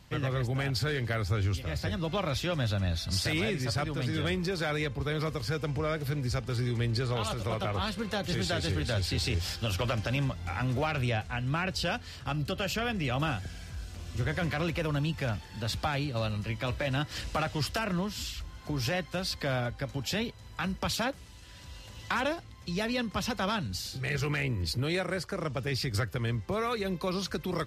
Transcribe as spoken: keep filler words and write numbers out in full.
Una cosa que comença i encara s'ha d'ajustar. I aquest any amb doble ració, a més a més. Sí, sembla, eh? dissabtes i diumenges. Ara ja portem la tercera temporada que fem dissabtes i diumenges a les ah, tres de la tarda. Ah, és veritat, és sí, veritat, sí, és veritat. Sí, sí, sí, sí. Doncs escolta'm, tenim En Guàrdia en marxa. Amb tot això vam dir, home, jo crec que encara li queda una mica d'espai a l'Enric Alpena per acostar-nos cosetes que, que potser han passat ara i ja havien passat abans. Més o menys. No hi ha res que repeteixi exactament, però hi ha coses que tu recordes